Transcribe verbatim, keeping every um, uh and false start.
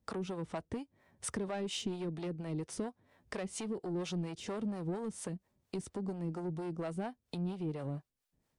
Кружево фаты, скрывающее ее бледное лицо, красиво уложенные черные волосы, испуганные голубые глаза, и не верила.